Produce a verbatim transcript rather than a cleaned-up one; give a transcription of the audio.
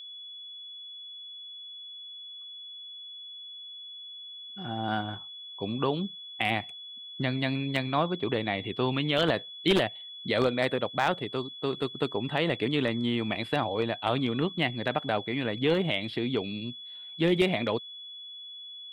À, cũng đúng. À, nhân nhân nhân nói với chủ đề này thì tôi mới nhớ là, ý là dạo gần đây tôi đọc báo thì tôi tôi tôi tôi cũng thấy là kiểu như là nhiều mạng xã hội là ở nhiều nước nha, người ta bắt đầu kiểu như là giới hạn sử dụng, giới giới hạn độ